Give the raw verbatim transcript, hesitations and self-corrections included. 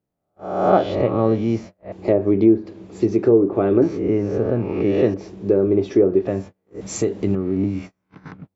Such technologies have reduced physical requirements in certain occasions, the Ministry of Defense said in a release.